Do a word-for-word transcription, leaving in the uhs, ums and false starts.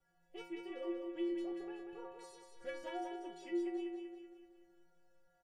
If you do, we can talk about books, cause I'm a chicken.